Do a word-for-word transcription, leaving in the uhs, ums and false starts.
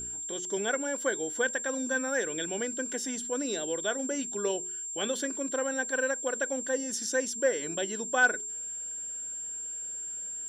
Entonces, con arma de fuego fue atacado un ganadero en el momento en que se disponía a abordar un vehículo cuando se encontraba en la carrera cuarta con calle dieciséis B en Valledupar.